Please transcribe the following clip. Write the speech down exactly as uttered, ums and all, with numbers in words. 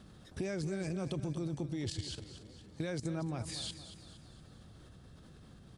Χρειάζεται να το αποκωδικοποιήσεις. Χρειάζεται να μάθεις.